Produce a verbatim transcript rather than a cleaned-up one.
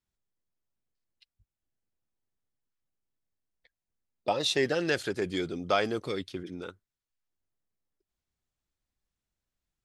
Ben şeyden nefret ediyordum. Dinoco ekibinden.